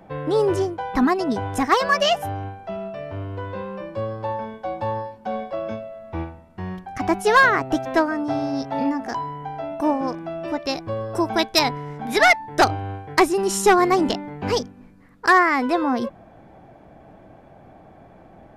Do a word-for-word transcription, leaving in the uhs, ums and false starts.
人参、玉ねぎ、じゃがいもです。形は適当に、なんか、こう、こうやって、こう、こうやって、ズバッと味に支障はないんで。はい。あー、でも、